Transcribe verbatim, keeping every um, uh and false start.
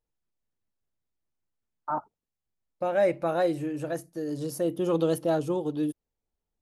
Ah, pareil, pareil, je, je reste, j'essaie toujours de rester à jour.